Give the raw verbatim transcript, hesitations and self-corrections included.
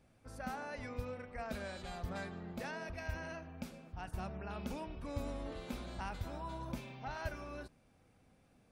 sayur karena menjaga asam lambungku. Aku harus